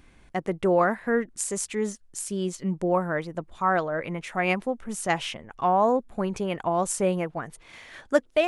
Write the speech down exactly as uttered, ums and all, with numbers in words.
At the door, her sisters seized and bore her to the parlor in a triumphal procession, all pointing and all saying at once, "Look there!